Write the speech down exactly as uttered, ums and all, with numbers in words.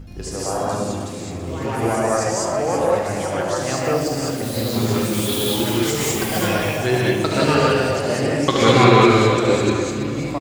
This allows you to utilize all examples